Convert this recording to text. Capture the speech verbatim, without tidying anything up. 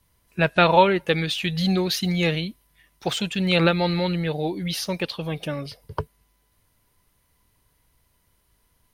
La parole est à Monsieur Dino Cinieri, pour soutenir l'amendement numéro huit cent quatre-vingt-quinze.